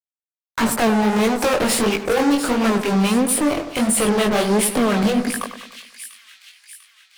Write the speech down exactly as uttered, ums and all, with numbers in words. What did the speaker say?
Hasta el momento es el único malvinense en ser medallista olímpico.